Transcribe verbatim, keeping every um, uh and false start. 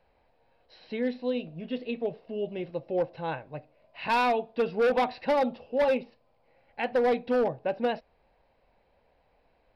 Seriously? You just April Fooled me for the fourth time. Like, how does Roblox come twice at the right door? That's messed up.